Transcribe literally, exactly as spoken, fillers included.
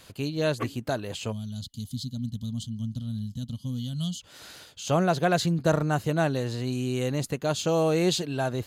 Aquellas digitales o a las que físicamente podemos encontrar en el Teatro Jovellanos son las galas internacionales y en este caso es la